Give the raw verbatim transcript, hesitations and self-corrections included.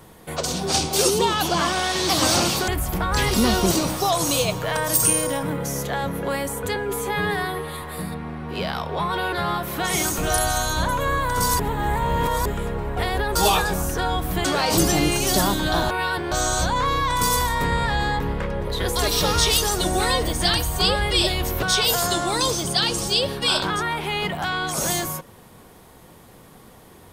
Nothing to fool me. Gotta get up, stop wasting time. Yeah, I want an off-hand blood. And I'm just so right. We can stop up. I shall change the world as I see fit. Change the world as I see fit.